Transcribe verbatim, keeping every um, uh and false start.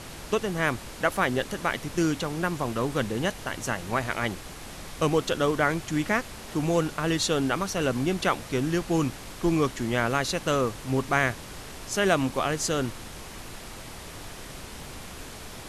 Tottenham đã phải nhận thất bại thứ tư trong năm vòng đấu gần đây nhất tại giải Ngoại hạng Anh. Ở một trận đấu đáng chú ý khác, thủ môn Alisson đã mắc sai lầm nghiêm trọng khiến Liverpool thua ngược chủ nhà Leicester một ba. Sai lầm của Alisson